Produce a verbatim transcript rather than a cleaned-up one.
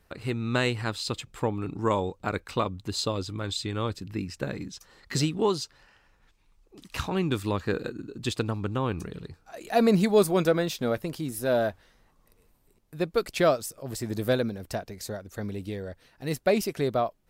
he may have such a prominent role at a club the size of Manchester United these days, because he was kind of like a just a number nine, really. I mean, he was one-dimensional. I think he's uh, the book charts obviously the development of tactics throughout the Premier League era, and it's basically about